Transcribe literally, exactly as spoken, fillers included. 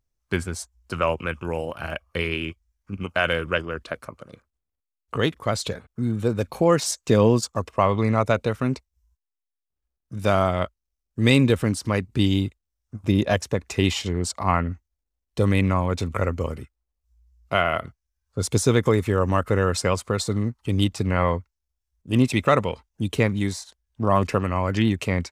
business development role at a at a regular tech company? Great question. The, the core skills are probably not that different. The main difference might be the expectations on domain knowledge and credibility. Uh, so specifically, if you're a marketer or salesperson, you need to know, you need to be credible. You can't use wrong terminology. You can't